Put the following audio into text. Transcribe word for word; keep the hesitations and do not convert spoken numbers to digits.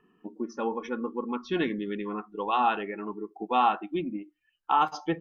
con cui stavo facendo formazione che mi venivano a trovare, che erano preoccupati, quindi ha aspettato